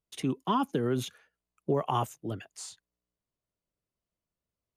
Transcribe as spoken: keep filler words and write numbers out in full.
to authors were off limits.